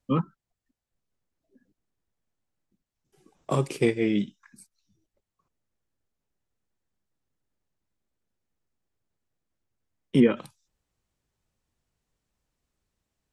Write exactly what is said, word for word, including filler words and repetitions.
Hmm? Oke. Iya.